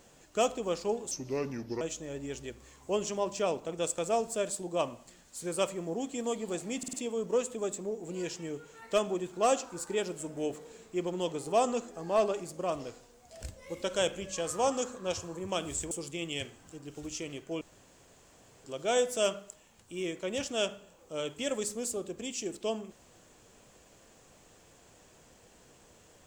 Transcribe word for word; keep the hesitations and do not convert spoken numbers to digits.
Как ты вошел сюда не в брачной одежде? Он же молчал. Тогда сказал царь слугам, связав ему руки и ноги, возьмите его и бросьте во тьму внешнюю. Там будет плач и скрежет зубов, ибо много званых, а мало избранных. Вот такая притча о званых нашему вниманию сегодня суждение и для получения пользы предлагается. И, конечно, первый смысл этой притчи в том,